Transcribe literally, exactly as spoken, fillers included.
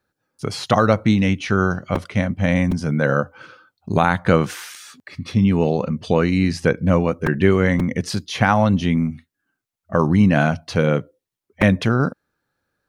the startup-y nature of campaigns and their lack of continual employees that know what they're doing. It's a challenging arena to enter.